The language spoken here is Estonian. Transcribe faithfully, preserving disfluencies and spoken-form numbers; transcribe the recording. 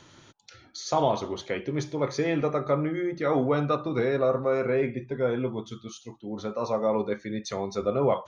Samasugust käitumist tuleks eeldada ka nüüd ja uuendatud eelarvereeglitega ellu kutsutud struktuurse tasakaalu definitsioon seda nõuab.